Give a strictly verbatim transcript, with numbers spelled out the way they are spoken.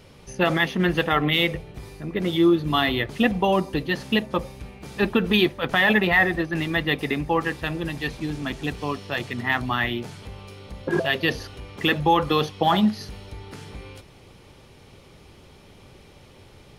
uh, measurements that are made. I'm going to use my uh, clipboard to just clip up. It could be, if, if I already had it as an image, I could import it. So I'm going to just use my clipboard so I can have my, I just clipboard those points.